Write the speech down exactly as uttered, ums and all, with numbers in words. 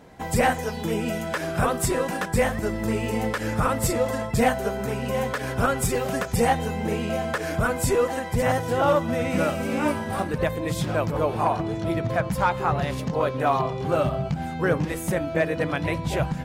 Death of me, until the death of me, until the death of me, until the death of me, until the death of me. Look, I'm the definition of go hard. Need a pep talk, holla at your boy dog. Look, realness embedded in my nature.